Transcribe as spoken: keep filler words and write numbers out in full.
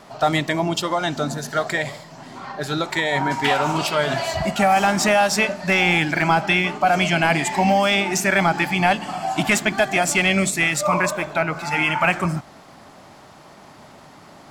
También tengo mucho gol, entonces creo que eso es lo que me pidieron mucho ellos. ¿Y qué balance hace del remate para Millonarios? ¿Cómo ve este remate final? ¿Y qué expectativas tienen ustedes con respecto a lo que se viene para el conjunto?